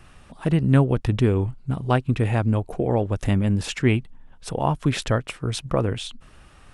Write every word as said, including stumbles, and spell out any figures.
I didn't know what to do, not liking to have no quarrel with him in the street, so off we starts for his brother's.